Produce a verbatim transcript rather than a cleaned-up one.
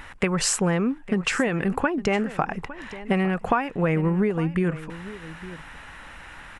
They were slim and trim and quite dandified, and in a quiet way were really beautiful.